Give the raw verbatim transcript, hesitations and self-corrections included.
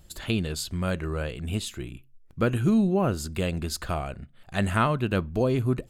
heinous murderer in history. But who was Genghis Khan, and how did a boyhood